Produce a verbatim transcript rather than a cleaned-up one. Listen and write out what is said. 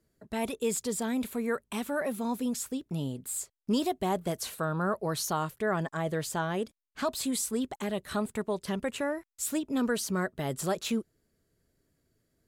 bed is designed for your ever-evolving sleep needs. Need a bed that's firmer or softer on either side? Helps you sleep at a comfortable temperature? Sleep Number smart beds let you